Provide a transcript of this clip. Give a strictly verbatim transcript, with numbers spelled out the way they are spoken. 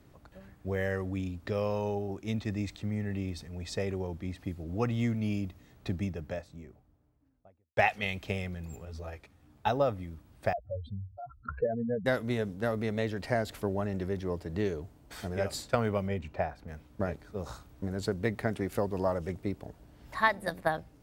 okay. where we go into these communities and we say to obese people, what do you need to be the best you? Like if Batman came and was like, I love you, fat person. Okay, I mean that, that would be a that would be a major task for one individual to do. I mean, yeah, that's tell me about major tasks, man. Right. Like, ugh. I mean, it's a big country filled with a lot of big people. Tons of them.